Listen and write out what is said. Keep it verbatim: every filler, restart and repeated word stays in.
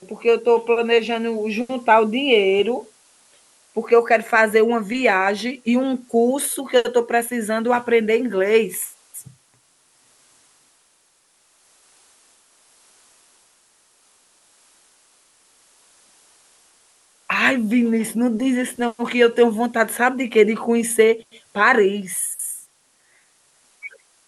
porque eu estou planejando juntar o dinheiro, porque eu quero fazer uma viagem e um curso que eu estou precisando aprender inglês. Ai, Vinícius, não diz isso não, porque eu tenho vontade, sabe de quê? De conhecer Paris.